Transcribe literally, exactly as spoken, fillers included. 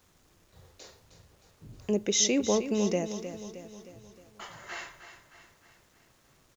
напиши walking dead